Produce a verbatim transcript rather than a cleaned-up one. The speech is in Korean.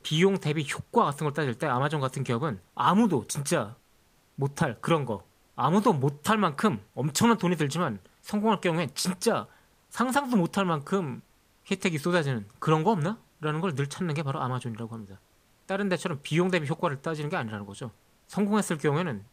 비용 대비 효과 같은 걸 따질 때 아마존 같은 기업은 아무도 진짜 못할 그런 거, 아무도 못할 만큼 엄청난 돈이 들지만 성공할 경우에 진짜 상상도 못할 만큼 혜택이 쏟아지는 그런 거 없나? 라는 걸 늘 찾는 게 바로 아마존이라고 합니다. 다른 데처럼 비용 대비 효과를 따지는 게 아니라는 거죠. 성공했을 경우에는